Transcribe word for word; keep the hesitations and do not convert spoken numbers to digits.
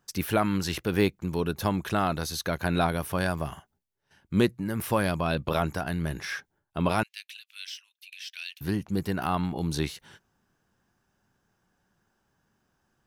Als die Flammen sich bewegten, wurde Tom klar, dass es gar kein Lagerfeuer war. Mitten im Feuerball brannte ein Mensch. Am Rand der Klippe schlug die Gestalt wild mit den Armen um sich